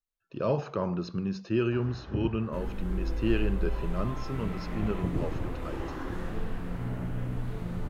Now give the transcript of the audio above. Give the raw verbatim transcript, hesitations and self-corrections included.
Die Aufgaben des Ministeriums wurden auf die Ministerien der Finanzen und des Inneren aufgeteilt.